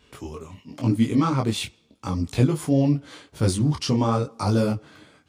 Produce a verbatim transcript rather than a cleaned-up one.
wurde. Und wie immer habe ich am Telefon versucht, schon mal alle